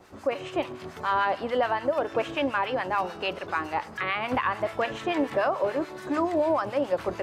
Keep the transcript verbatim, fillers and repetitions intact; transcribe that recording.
Question இதில் வந்து ஒரு கொஸ்டின் மாதிரி வந்து அவங்க கேட்டிருப்பாங்க. அண்ட் அந்த கொஸ்டினுக்கு ஒரு க்ளூவும் வந்து இங்கே கொடுத்து